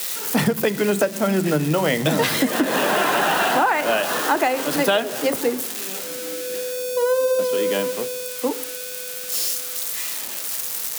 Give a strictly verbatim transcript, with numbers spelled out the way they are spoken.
Thank goodness that tone isn't annoying. Huh? All right. right. Okay. What's the tone? Yes, please. That's what you're going for. Ooh.